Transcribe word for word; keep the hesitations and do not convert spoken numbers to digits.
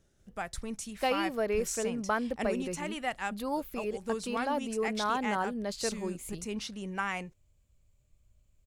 ਕਈ ਵਰੇ ਫਿਲਮ ਬੰਦ ਪਈ ਰਹੀ, ਜੋ ਫਿਰ ਅਕੇਲਾ ਦਿਓ ਨਾਂ ਨਾਲ ਨਸ਼ਰ ਹੋਈ ਸੀ।